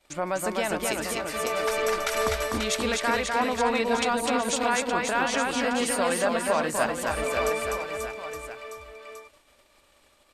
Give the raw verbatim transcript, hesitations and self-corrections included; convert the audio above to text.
Vama za genocid. Niški lekari ponovo u jednočasovnom štrajku traže ukidanje solidarnog poreza.